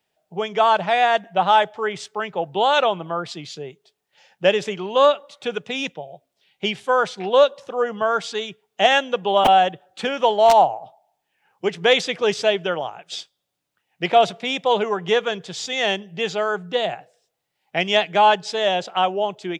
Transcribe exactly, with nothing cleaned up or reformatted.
when God had the high priest sprinkle blood on the mercy seat, that as He looked to the people, He first looked through mercy and the blood to the law, which basically saved their lives. Because people who were given to sin deserved death. And yet God says, I want to